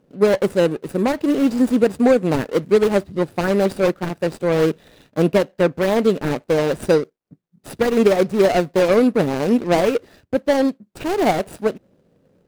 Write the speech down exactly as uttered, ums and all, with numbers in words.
where it's a it's a marketing agency, but it's more than that. It really helps people find their story, craft their story, and get their branding out there. So spreading the idea of their own brand, right? But then TEDx, what